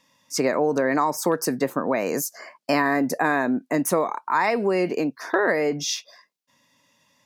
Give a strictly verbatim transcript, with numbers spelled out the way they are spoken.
to get older in all sorts of different ways. And, um, and so I would encourage